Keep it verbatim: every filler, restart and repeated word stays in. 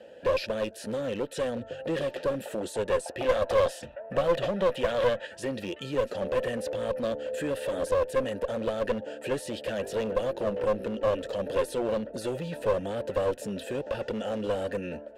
Der Schweiz nahe Luzern, direkt am Fuße des Pilatos. Bald hundert Jahre sind wir Ihr Kompetenzpartner für Faser-Zementanlagen, Flüssigkeitsring-Vakuumpumpen und Kompressoren sowie Formatwalzen für Pappenanlagen.